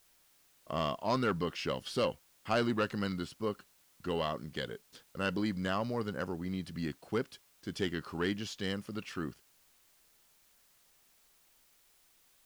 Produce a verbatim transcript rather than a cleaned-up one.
uh, on their bookshelf. So highly recommend this book. Go out and get it. And I believe now more than ever, we need to be equipped to take a courageous stand for the truth.